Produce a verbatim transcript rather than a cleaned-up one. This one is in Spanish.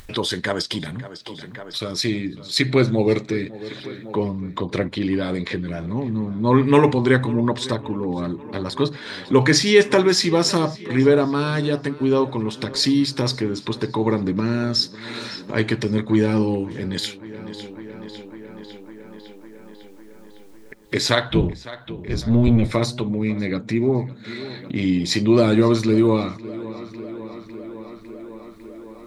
en cada esquina, ¿no? O sea, sí, sí puedes moverte con, con tranquilidad en general, ¿no? No, no, no lo pondría como un obstáculo a, a las cosas. Lo que sí es, tal vez si vas a Ribera Maya, ten cuidado con los taxistas que después te cobran de más. Hay que tener cuidado en eso. Exacto, es muy nefasto, muy negativo y sin duda yo a veces le digo a